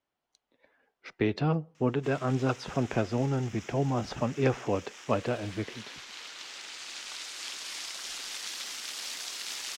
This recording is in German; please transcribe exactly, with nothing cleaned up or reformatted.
Später wurde der Ansatz von Personen wie Thomas von Erfurt weiterentwickelt.